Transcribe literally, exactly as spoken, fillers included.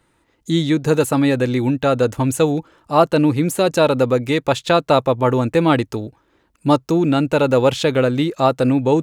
ಈ ಯುದ್ಧದ ಸಮಯದಲ್ಲಿ ಉಂಟಾದ ಧ್ವಂಸವು ಆತನು ಹಿಂಸಾಚಾರದ ಬಗ್ಗೆ ಪಶ್ಚಾತ್ತಾಪ ಪಡುವಂತೆ ಮಾಡಿತು, ಮತ್ತು ನಂತರದ ವರ್ಷಗಳಲ್ಲಿ ಆತನು ಬೌದ್ಧ